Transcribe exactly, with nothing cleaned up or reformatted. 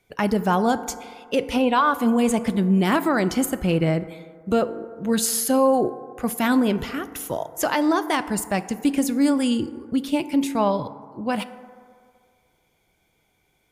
I developed, it paid off in ways I could have never anticipated, but were so profoundly impactful. So I love that perspective because really we can't control what